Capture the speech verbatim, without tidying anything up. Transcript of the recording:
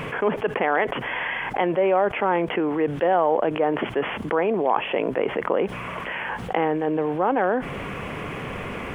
with the parent, and they are trying to rebel against this brainwashing, basically. And then the runner